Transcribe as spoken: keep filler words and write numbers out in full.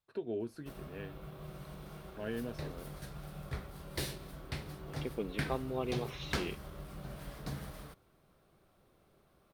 とこ多すぎてね、迷いますよ。結構時間もありますし、